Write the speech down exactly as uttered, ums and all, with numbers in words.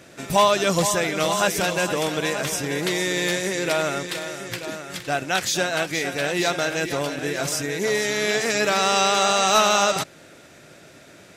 پای حسین و حسن دمری اسیرم، در نقش عقیق یمن دمری اسیرم.